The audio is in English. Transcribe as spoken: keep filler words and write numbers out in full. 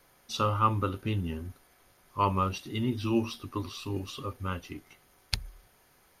So humble opinion, our most inexhaustible source of magic.